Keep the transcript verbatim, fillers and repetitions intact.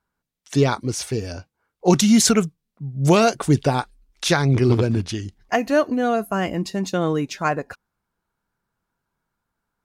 the atmosphere? Or do you sort of work with that jangle of energy? I don't know if I intentionally try to